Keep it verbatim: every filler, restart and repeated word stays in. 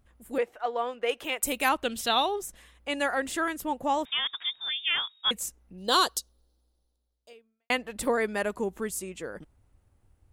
with a loan they can't take out themselves, and their insurance won't qualify. It's not a mandatory medical procedure.